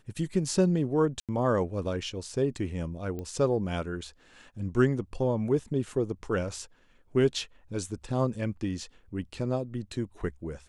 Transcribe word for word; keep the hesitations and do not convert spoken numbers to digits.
If you can send me word tomorrow what I shall say to him, I will settle matters, and bring the poem with me for the press, which, as the town empties, we cannot be too quick with.